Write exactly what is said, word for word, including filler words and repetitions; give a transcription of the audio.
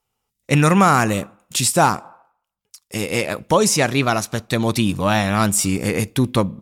È normale, ci sta. E, e poi si arriva all'aspetto emotivo, eh? Anzi è, è tutto